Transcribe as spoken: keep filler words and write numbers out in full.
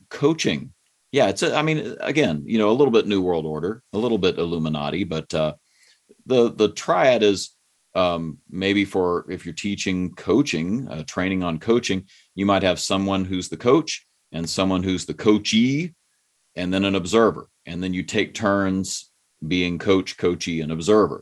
coaching. Yeah, it's a, I mean, again, you know, a little bit New World Order, a little bit Illuminati, but uh, the the triad is um, maybe for if you're teaching coaching, uh, training on coaching, you might have someone who's the coach and someone who's the coachee, and then an observer, and then you take turns being coach, coachee, and observer.